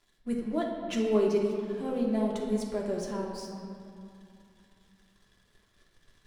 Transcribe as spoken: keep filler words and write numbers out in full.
With what joy did he hurry now to his brother's house!